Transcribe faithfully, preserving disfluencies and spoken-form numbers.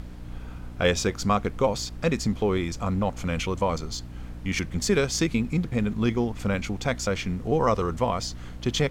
A S X Market Goss and its employees are not financial advisors. You should consider seeking independent legal, financial, taxation or other advice to check